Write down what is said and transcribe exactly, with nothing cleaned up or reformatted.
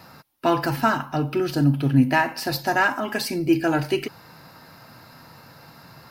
Pel que fa al plus de nocturnitat, s'estarà al que s'indica a l'article